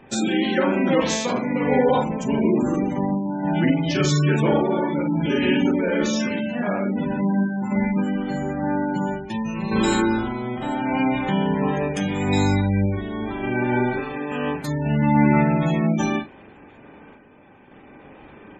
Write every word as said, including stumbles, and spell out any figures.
The younger son go off to work. We just get on and play the best we can.